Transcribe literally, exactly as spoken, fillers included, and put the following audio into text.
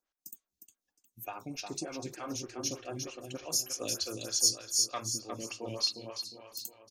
Warum steht die amerikanische Botschaft eigentlich auf der Ostseite des Brandenburger Tors?